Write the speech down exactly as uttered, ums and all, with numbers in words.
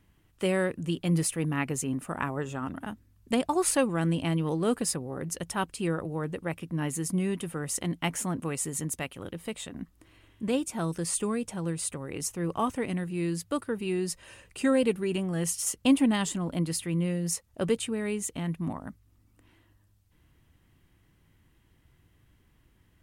They're the industry magazine for our genre. They also run the annual Locus Awards, a top-tier award that recognizes new, diverse, and excellent voices in speculative fiction. They tell the storyteller's stories through author interviews, book reviews, curated reading lists, international industry news, obituaries, and more.